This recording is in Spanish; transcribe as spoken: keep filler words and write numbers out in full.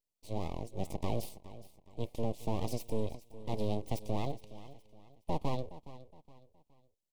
ciudades de nuestro país, incluso asistir allí a un festival, lo cual